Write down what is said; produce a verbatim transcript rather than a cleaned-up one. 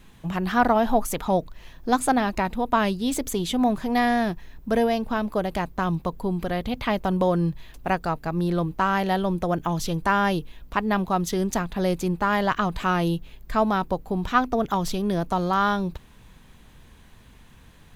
สองพันห้าร้อยหกสิบหกลักษณะอากาศทั่วไปยี่สิบสี่ชั่วโมงข้างหน้าบริเวณความกดอากาศต่ำปกคลุมประเทศไทยตอนบนประกอบกับมีลมใต้และลมตะวันออกเฉียงใต้พัดนำความชื้นจากทะเลจีนใต้และอ่าวไทยเข้ามาปกคลุมภาคตะวันออกเฉียงเหนือตอนล่าง